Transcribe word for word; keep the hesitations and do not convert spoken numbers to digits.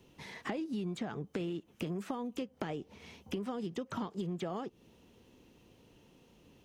喺現場被警方擊斃。警方亦都確認咗